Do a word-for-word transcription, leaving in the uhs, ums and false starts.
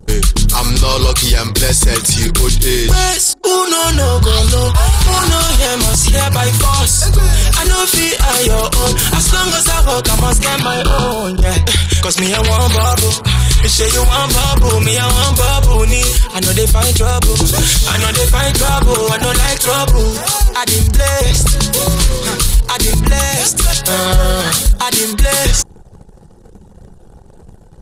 I'm not lucky, I'm blessed till old age. Yes, who no no go no, who no hear must hear by force. I know feel on your own, as long as I walk I must get my own, yeah. Cause me I want bubble, me say you want bubble, me I want bubble, need. I know they find trouble, I know they find trouble, I don't like trouble. I been blessed, I been blessed, uh, I been blessed.